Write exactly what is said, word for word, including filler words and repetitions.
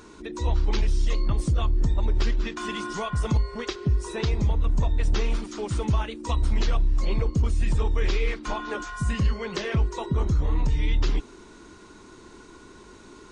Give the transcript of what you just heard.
The talk from this shit, I'm stuck. I'm addicted to these drugs, I'ma quit saying motherfuckers' names before somebody fucks me up. Ain't no pussies over here, partner. See you in hell, fucker. Come get me.